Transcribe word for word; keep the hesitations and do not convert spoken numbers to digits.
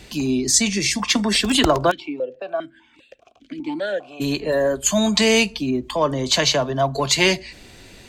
기 시주 숙침부 시부지 라다치요 페나 게나기 총대기 토네 차샤비나 고체